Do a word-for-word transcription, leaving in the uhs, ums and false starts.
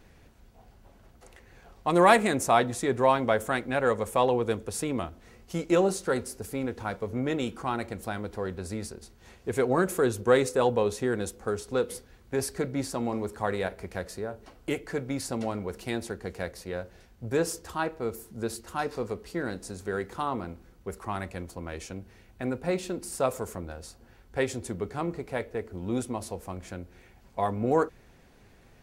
On the right-hand side, you see a drawing by Frank Netter of a fellow with emphysema. He illustrates the phenotype of many chronic inflammatory diseases. If it weren't for his braced elbows here and his pursed lips, this could be someone with cardiac cachexia. It could be someone with cancer cachexia. This type of, this type of appearance is very common with chronic inflammation, and the patients suffer from this. Patients who become cachectic, who lose muscle function, are more